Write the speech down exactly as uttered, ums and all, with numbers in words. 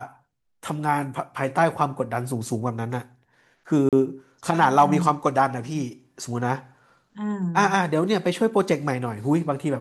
ทำงานภภายใต้ความกดดันสูงๆแบบนั้นน่ะคือขใชนาดเรามีความ่กดดันนะพี่สมมตินะอ่าอ่าอ่าเดี๋ยวเนี่ยไปช่วยโปรเจกต์ใหม่หน่อยหุยบางทีแบบ